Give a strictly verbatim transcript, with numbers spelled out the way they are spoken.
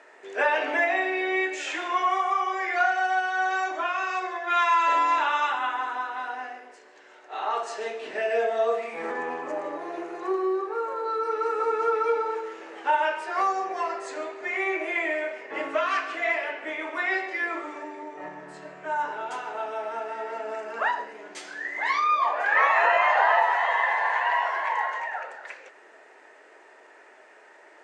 and make sure you're alright. I'll take care of you. I don't want to be here if I can't be with you tonight.